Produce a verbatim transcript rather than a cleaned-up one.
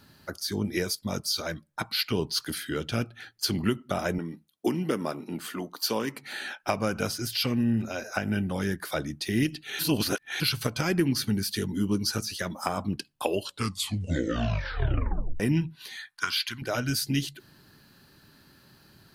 Aktion erstmals zu einem Absturz geführt hat. Zum Glück bei einem unbemannten Flugzeug, aber das ist schon eine neue Qualität. Das russische Verteidigungsministerium übrigens hat sich am Abend auch dazu geäußert. Das stimmt alles nicht.